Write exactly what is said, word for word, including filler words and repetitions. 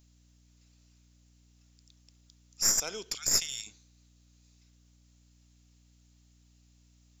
салют россии